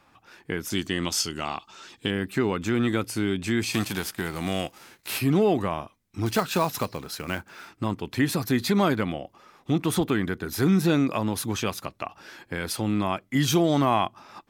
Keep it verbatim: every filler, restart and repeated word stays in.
えー、続いていますが、えー、今日はじゅうにがつじゅうしちにちですけれども、昨日がむちゃくちゃ暑かったですよね。なんと T シャツいちまいでも本当外に出て全然あの過ごしやすかった、えー、そんな異常な